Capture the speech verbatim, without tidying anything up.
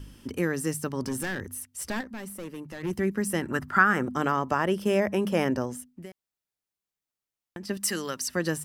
irresistible desserts. Start by saving thirty-three percent with Prime on all body care and candles. Then a bunch of tulips for just